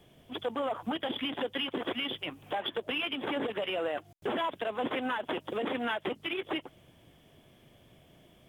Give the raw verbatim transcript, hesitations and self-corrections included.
Что было, мы-то шли все тридцать с лишним, так что приедем все загорелые. Завтра в восемнадцать, восемнадцать тридцать